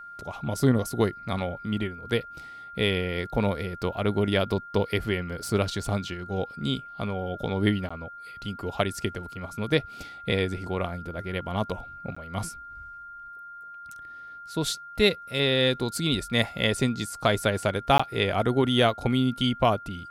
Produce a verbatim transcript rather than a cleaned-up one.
とか、まあそういうのがすごいあの見れるので、えー、この、えーと、アルゴリア .fm スラッシュさんじゅうご に、あのー、このウェビナーのリンクを貼り付けておきますので、えー、ぜひご覧いただければなと思います。そして、えーと、次にですね、えー、先日開催された、えー、アルゴリアコミュニティパーティー